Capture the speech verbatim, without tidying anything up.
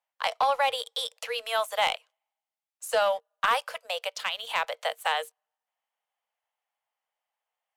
I already eat three meals a day. So I could make a tiny habit that says,